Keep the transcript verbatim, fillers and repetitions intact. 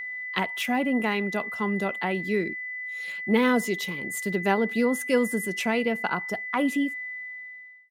at trading game dot com dot a u. Now's your chance to develop your skills as a trader for up to eighty